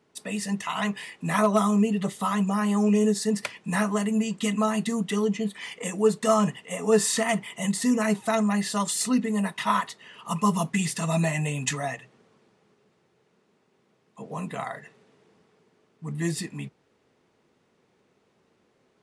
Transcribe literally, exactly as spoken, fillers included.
space and time, not allowing me to define my own innocence, not letting me get my due diligence. It was done, it was said, and soon I found myself sleeping in a cot above a beast of a man named Dread. But one guard would visit me